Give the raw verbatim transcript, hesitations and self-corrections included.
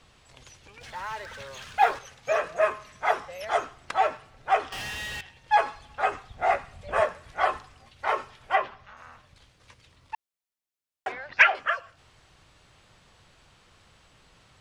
Got it, girl. There.